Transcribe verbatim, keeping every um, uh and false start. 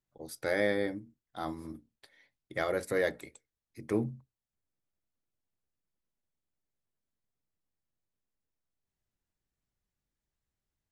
usted, am, y ahora estoy aquí. ¿Y tú?